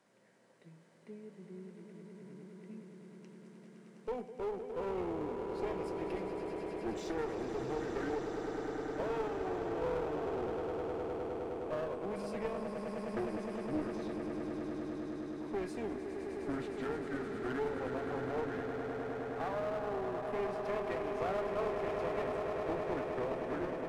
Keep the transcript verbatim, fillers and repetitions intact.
Oh, oh, oh, Sam speaking. Oh, sir, good morning, are you? Oh, uh, uh, who is this again? Chris who? Chris Jenkins, they don't want my money. Oh, Chris Jenkins, I don't know Chris Jenkins. Oh my God, really?